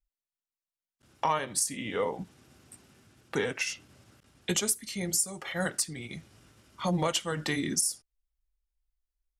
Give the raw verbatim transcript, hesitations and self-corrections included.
I'm C E O. Bitch. It just became so apparent to me how much of our days